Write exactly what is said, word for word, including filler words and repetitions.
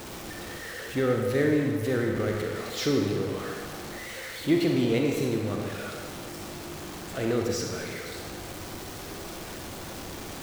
You're a very, very bright girl. Truly you are. You can be anything you want, Meta. I know this about you.